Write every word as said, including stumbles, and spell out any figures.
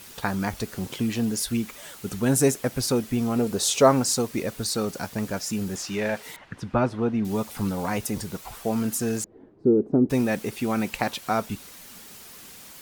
climactic conclusion this week, with Wednesday's episode being one of the strongest Soapy episodes I think I've seen this year. It's buzzworthy work from the writing to the performances, so it's something that if you want to catch up, you